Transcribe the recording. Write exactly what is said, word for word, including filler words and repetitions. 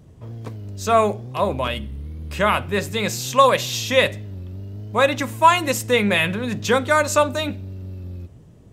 So, oh my god, this thing is slow as shit. Where did you find this thing, man? In the junkyard or something?